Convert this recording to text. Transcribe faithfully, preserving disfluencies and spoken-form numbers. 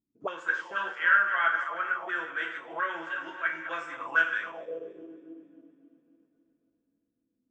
was to show Aaron Rodgers on the field making throws and looked like he wasn't even limping.